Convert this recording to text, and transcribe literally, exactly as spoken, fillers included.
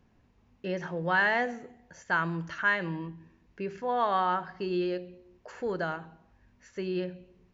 It was some time before he could see